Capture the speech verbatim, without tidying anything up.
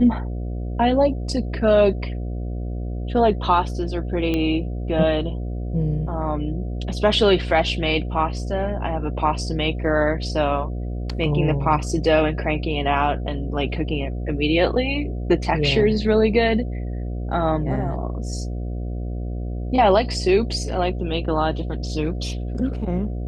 I like to cook. I feel like pastas are pretty good. Mm. Um, especially fresh made pasta. I have a pasta maker, so making the Oh, pasta dough and cranking it out and like cooking it immediately, the texture yeah, is really good. Um, what yeah. else? Yeah, I like soups. I like to make a lot of different soups. Okay.